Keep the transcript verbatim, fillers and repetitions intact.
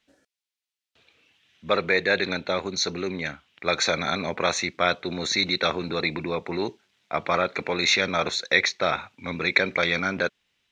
Berbeda dengan tahun sebelumnya, pelaksanaan operasi Patu Musi di tahun dua ribu dua puluh, aparat kepolisian harus ekstra memberikan pelayanan dan